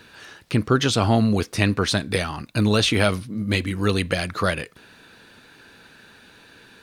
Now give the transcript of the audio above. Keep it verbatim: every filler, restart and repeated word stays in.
can purchase a home with ten percent down, unless you have maybe really bad credit.